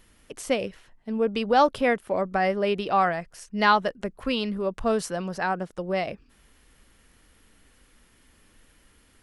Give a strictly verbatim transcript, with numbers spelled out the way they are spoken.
It's safe, and would be well cared for by Lady Aurex, now that the queen who opposed them was out of the way.